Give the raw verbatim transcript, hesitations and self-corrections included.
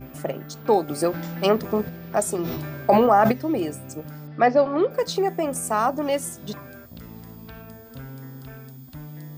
frente, todos. Eu tento, com, assim, como um hábito mesmo. Mas eu nunca tinha pensado nesse... De